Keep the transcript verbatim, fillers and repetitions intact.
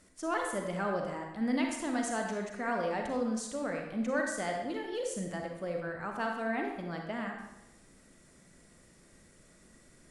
So I said to hell with that, and the next time I saw George Crowley, I told him the story, and George said, we don't use synthetic flavor, alfalfa, or anything like that.